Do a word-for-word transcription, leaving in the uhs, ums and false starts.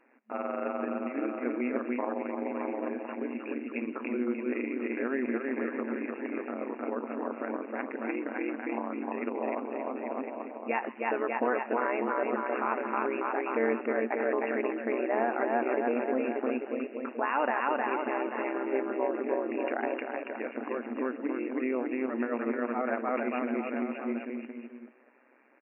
Uh, the news that we are following this week includes a very, very recent uh, report from our friends at McAfee on data loss. Yes, yes, the report yes, finds that the top three sectors for exfiltrating data are databases, cloud applications, and vulnerable U drive. Yes, of course, of course, we deal primarily with cloud applications.